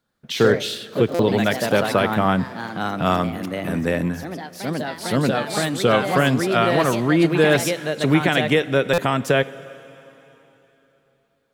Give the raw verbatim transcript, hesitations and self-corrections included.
church, click the little next steps icon, um, and then sermon out. Sermon out. So, friends, uh, I want to read this so we kind of get the, the context.